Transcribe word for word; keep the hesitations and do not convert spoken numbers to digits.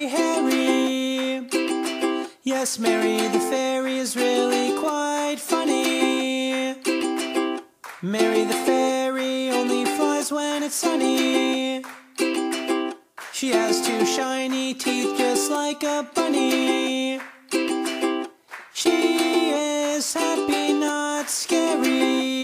Harry, yes, Mary the fairy is really quite funny. Mary the fairy only flies when it's sunny. She has two shiny teeth just like a bunny. She is happy, not scary.